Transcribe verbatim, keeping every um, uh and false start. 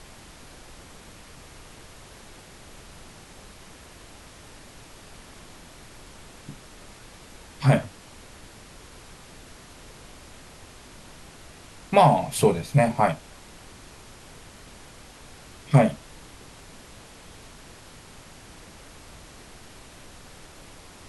はい。まあ、そうですね。はい。はい。